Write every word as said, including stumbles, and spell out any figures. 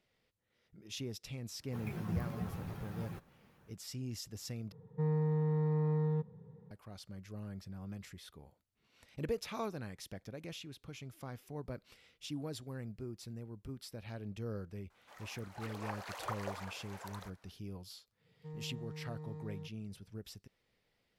She has tan skin and, and the outline of her upper lip. It sees the same across my drawings in elementary school. And a bit taller than I expected. I guess she was pushing five foot four, but she was wearing boots, and they were boots that had endured. They, they showed gray wear at the toes and shaved rubber at the heels. And she wore charcoal gray jeans with rips at the...